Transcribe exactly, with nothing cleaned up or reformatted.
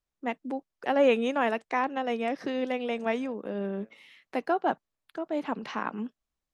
MacBook อะไรอย่างงี้หน่อยแล้วกัน อะไรเงี้ย คือเล็ง ๆ ไว้อยู่ เออ แต่ก็แบบ ก็ไปถาม ๆ